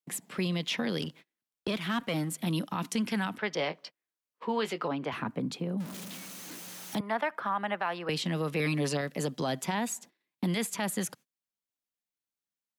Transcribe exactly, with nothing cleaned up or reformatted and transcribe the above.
prematurely. It happens, and you often cannot predict who is it going to happen to. Another common evaluation of ovarian reserve is a blood test, and this test is